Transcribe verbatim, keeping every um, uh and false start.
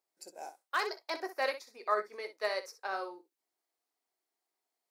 to that. I'm empathetic to the argument that uh,